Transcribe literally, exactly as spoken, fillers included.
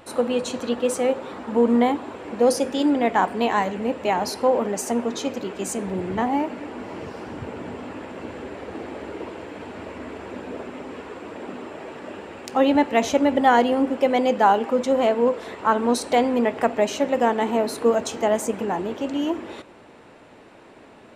उसको भी अच्छी तरीके से भूनना है। दो से तीन मिनट आपने ऑयल में प्याज को और लहसुन को अच्छी तरीके से भूनना है। और ये मैं प्रेशर में बना रही हूँ क्योंकि मैंने दाल को जो है वो आलमोस्ट टेन मिनट का प्रेशर लगाना है उसको अच्छी तरह से गलाने के लिए।